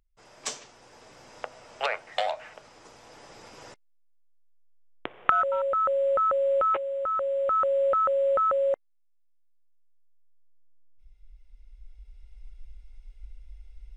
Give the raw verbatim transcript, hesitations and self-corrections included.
Link off.